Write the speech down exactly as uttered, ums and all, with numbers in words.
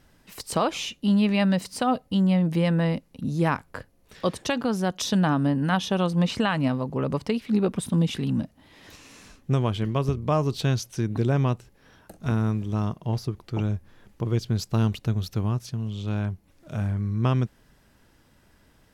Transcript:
w coś i nie wiemy w co i nie wiemy jak. Od czego zaczynamy nasze rozmyślania w ogóle, bo w tej chwili po prostu myślimy. No właśnie, bardzo, bardzo częsty dylemat e, dla osób, które powiedzmy stają przed taką sytuacją, że e, mamy